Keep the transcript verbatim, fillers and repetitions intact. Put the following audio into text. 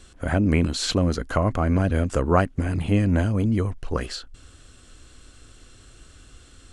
If I hadn't been as slow as a carp, I might have the right man here now in your place.